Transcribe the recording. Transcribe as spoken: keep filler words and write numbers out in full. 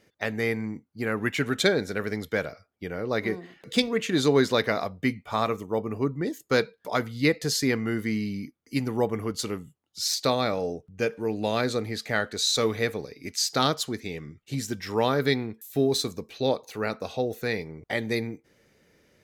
and then, you know, Richard returns and everything's better, you know? Like, mm. it, King Richard is always like a, a big part of the Robin Hood myth, but I've yet to see a movie in the Robin Hood sort of style that relies on his character so heavily. It starts with him. He's the driving force of the plot throughout the whole thing. And then